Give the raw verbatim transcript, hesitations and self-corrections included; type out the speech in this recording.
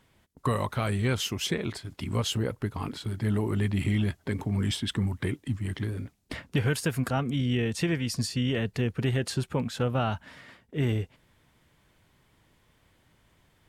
gøre karriere socialt, de var svært begrænsede. Det lå jo lidt i hele den kommunistiske model i virkeligheden. Jeg hørte Steffen Gram i T V-avisen sige, at på det her tidspunkt så var øh,